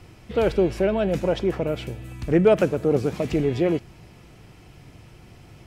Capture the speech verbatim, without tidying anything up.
Считаю, что соревнования прошли хорошо. Ребята, которые захотели, взяли